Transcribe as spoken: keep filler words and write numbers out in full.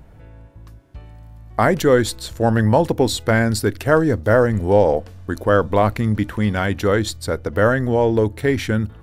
I-joists forming multiple spans that carry a bearing wall require blocking between I-joists at the bearing wall location